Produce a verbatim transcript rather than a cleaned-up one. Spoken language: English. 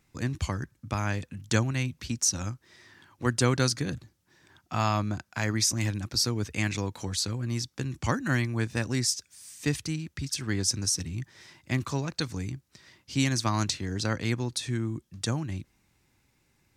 in part by Donate Pizza, where dough does good. Um, I recently had an episode with Angelo Corso, and he's been partnering with at least fifty pizzerias in the city, and collectively, he and his volunteers are able to donate